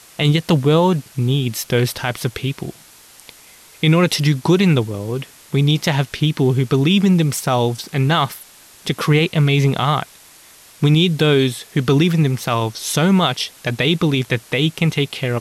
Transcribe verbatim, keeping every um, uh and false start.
and yet the world needs those types of people. In order to do good in the world, we need to have people who believe in themselves enough to create amazing art. We need those who believe in themselves so much that they believe that they can take care of